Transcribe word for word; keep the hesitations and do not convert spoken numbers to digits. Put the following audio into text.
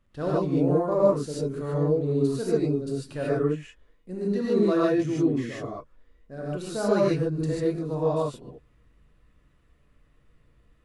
"Tell me more about it," said the Colonel, when he was sitting with his carriage in the dimly lighted jewelry shop, after Sally had been taken to the hospital.